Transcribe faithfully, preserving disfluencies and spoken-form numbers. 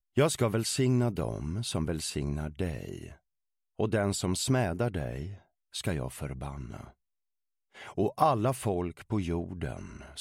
Jag ska välsigna dem som välsignar dig, och den som smädar dig ska jag förbanna. Och alla folk på jorden